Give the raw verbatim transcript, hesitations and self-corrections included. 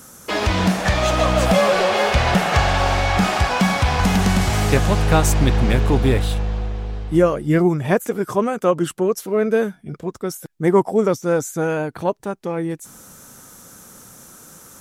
Der Podcast mit Mirko Birch. Ja, Jeroen, herzlich willkommen da bei Sportsfreunde im Podcast. Mega cool, dass das äh, geklappt hat da jetzt.